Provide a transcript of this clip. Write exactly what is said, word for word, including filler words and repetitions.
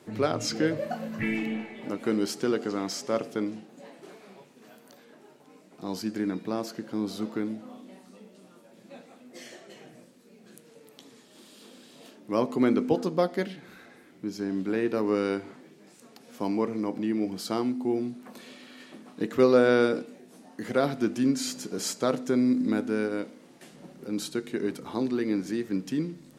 Plaatsje. Dan kunnen we stilletjes aan starten. Als iedereen een plaatsje kan zoeken. Welkom in de Pottenbakker. We zijn blij dat we vanmorgen opnieuw mogen samenkomen. Ik wil uh, graag de dienst starten met uh, een stukje uit Handelingen zeventien.